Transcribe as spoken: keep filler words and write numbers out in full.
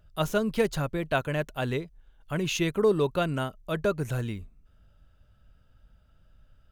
असंख्य छापे टाकण्यात आले आणि शेकडो लोकांना अटक झाली.